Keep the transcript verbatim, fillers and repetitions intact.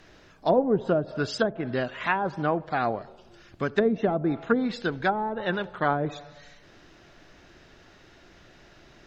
Over such the second death has no power, but they shall be priests of God and of Christ,